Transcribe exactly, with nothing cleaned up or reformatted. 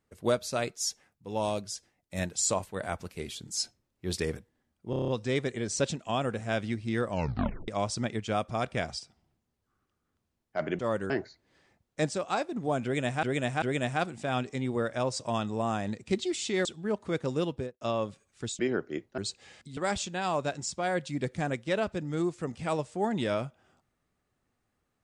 with websites, blogs, and software applications. Here's David. Well, David, it is such an honor to have you here on the Awesome at Your Job podcast. Happy to be. Thanks. And so I've been wondering, and I, have, and, I have, and I haven't found anywhere else online. Could you share real quick a little bit of, for be here, Pete. the rationale that inspired you to kind of get up and move from California